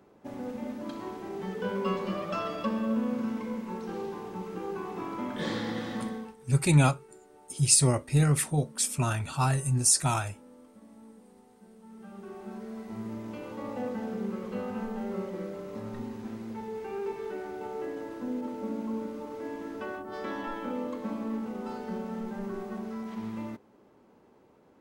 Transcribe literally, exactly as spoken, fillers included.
Looking up, he saw a pair of hawks flying high in the sky.